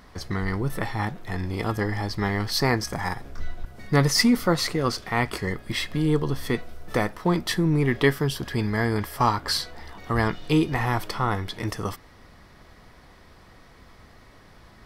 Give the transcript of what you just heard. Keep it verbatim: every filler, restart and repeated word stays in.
has Mario with the hat, and the other has Mario sans the hat. Now to see if our scale is accurate, we should be able to fit that zero point two meter difference between Mario and Fox around eight and a half times into the